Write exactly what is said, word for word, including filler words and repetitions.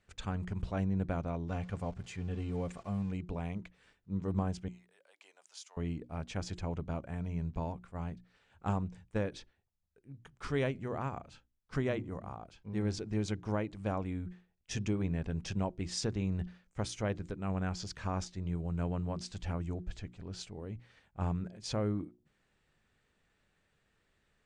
time complaining about our lack of opportunity, or if only blank. It reminds me again of the story uh, Chelsea told about Annie and Bach, right? Um, that create your art, create your art. Mm. There is there is a great value to doing it, and to not be sitting frustrated that no one else is casting you, or no one wants to tell your particular story. Um, so